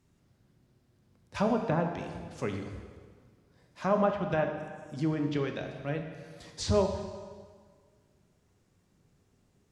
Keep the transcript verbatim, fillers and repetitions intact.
How would that be for you? How much would that you enjoy that, right? So